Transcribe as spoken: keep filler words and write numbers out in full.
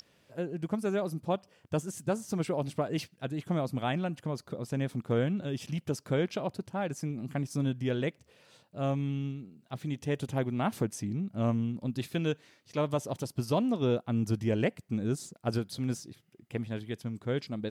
Du kommst ja sehr aus dem Pott. Das ist, das ist zum Beispiel auch eine Sprache. Ich, also ich komme ja aus dem Rheinland, ich komme aus, aus der Nähe von Köln. Ich liebe das Kölsche auch total. Deswegen kann ich so eine Dialekt-Affinität ähm, total gut nachvollziehen. Ähm, und ich finde, ich glaube, was auch das Besondere an so Dialekten ist, also zumindest, ich kenne mich natürlich jetzt mit dem Kölschen am